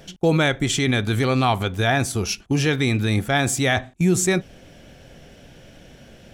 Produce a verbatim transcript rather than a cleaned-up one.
como a piscina de Vila Nova de Anços, o jardim de infância e o centro